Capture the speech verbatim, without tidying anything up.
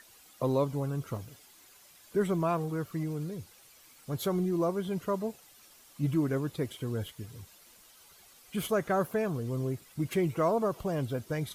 a loved one in trouble. There's a model there for you and me. When someone you love is in trouble, you do whatever it takes to rescue them. Just like our family, when we, we changed all of our plans at Thanksgiving.